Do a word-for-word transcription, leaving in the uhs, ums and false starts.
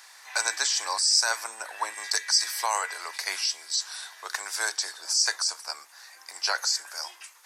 An additional seven Winn-Dixie, Florida locations were converted, with six of them in Jacksonville.